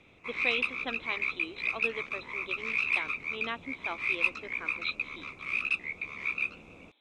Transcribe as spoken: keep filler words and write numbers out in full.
The phrase is sometimes used, although the person giving the stump may not himself be able to accomplish the feat.